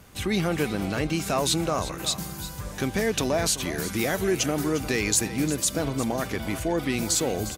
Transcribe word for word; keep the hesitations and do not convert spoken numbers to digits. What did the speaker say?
three hundred ninety thousand dollars. Compared to last year, the average number of days that units spent on the market before being sold